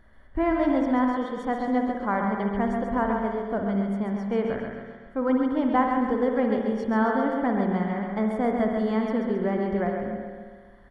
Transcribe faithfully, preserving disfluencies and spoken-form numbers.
Apparently his master's reception of the card had impressed the powder-headed footman in Sam's favor, for when he came back from delivering it he smiled in a friendly manner and said that the answer would be ready directly.